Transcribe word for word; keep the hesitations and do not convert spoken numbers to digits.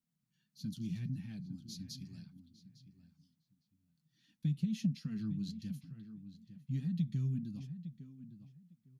since we hadn't had one since he left. Vacation Treasure was different. You had to go into the